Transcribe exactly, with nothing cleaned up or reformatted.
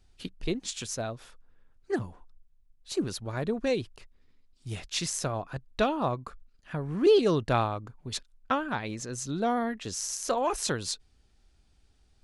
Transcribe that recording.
He pinched herself. No, she was wide awake. Yet she saw a dog, a real dog, with eyes as large as saucers.